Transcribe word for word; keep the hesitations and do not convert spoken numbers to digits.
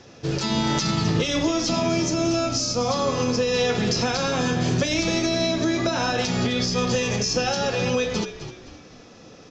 It was always the love songs every time, made everybody feel something inside, and with the